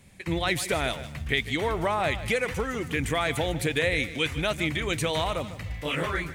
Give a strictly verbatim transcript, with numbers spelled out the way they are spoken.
Lifestyle. Pick your ride, get approved, and drive home today with nothing due until autumn. But hurry,